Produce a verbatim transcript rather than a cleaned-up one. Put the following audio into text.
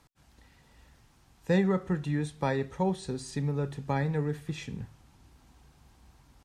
They reproduce by a process similar to binary fission.